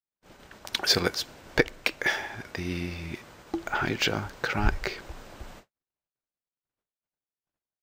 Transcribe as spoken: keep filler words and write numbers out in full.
So let's pick the Hydra crack.